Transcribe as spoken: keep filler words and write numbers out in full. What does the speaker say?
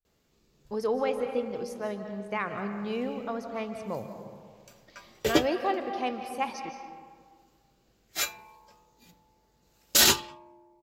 was always the thing that was slowing things down. I knew I was playing small. And I really kind of became obsessed with